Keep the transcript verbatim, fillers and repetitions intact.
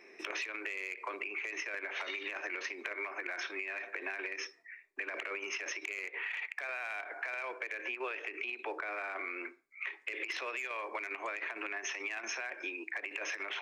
situación de contingencia de las familias de los internos de las unidades penales de la provincia. Así que cada, cada operativo de este tipo, cada um, episodio, bueno, nos va dejando una enseñanza, y Cáritas en los